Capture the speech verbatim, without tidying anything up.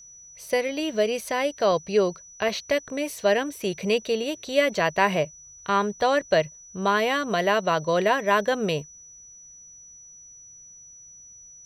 सरली वरिसाई का उपयोग अष्टक में स्वरम सीखने के लिए किया जाता है, आमतौर पर मायामलावागौला रागम में।